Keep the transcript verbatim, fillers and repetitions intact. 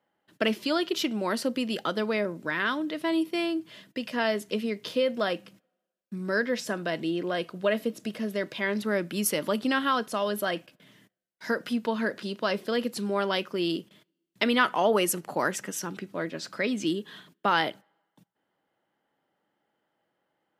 But I feel like it should more so be the other way around, if anything, because if your kid, like, murders somebody, like, what if it's because their parents were abusive? Like, you know how it's always, like, hurt people hurt people? I feel like it's more likely, I mean, not always, of course, because some people are just crazy, but